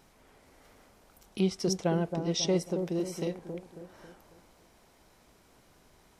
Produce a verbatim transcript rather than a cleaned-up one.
Ista strana pedeset šest do pedeset sedam.